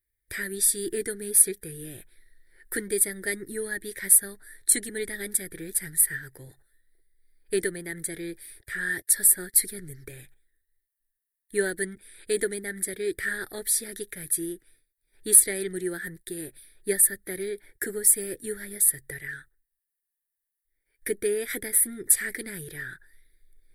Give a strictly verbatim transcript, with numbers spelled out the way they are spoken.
다윗이 에돔에 있을 때에 군대 장관 요압이 가서 죽임을 당한 자들을 장사하고 에돔의 남자를 다 쳐서 죽였는데 요압은 에돔의 남자를 다 없이 하기까지 이스라엘 무리와 함께 여섯 달을 그곳에 유하였었더라. 그때의 하닷은 작은 아이라